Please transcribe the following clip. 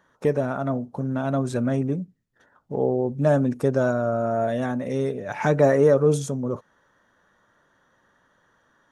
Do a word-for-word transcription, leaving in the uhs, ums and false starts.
كده انا وكنا انا وزمايلي، وبنعمل كده يعني ايه حاجة ايه رز وملوخية.